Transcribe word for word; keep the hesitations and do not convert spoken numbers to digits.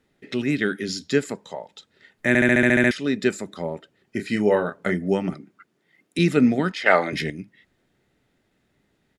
leader is difficult, and actually difficult if you are a woman. Even more challenging